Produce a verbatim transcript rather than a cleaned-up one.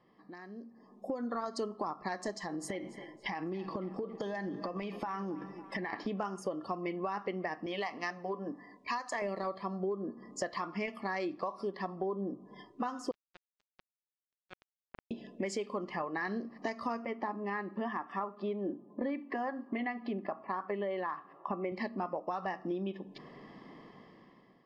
นั้นควรรอจนกว่าพระจะฉันเสร็จแถมมีคนพูดเตือนก็ไม่ฟังขณะที่บางส่วนคอมเมนต์ว่าเป็นแบบนี้แหละงานบุญถ้าใจเราทำบุญจะทำให้ใครก็คือทำบุญบางส่วนไม่ใช่คนแถวนั้นแต่คอยไปตามงานเพื่อหาข้าวกินรีบเกินไม่นั่งกินกับพระไปเลยล่ะคอมเมนต์ถัดมาบอกว่าแบบนี้มีทุก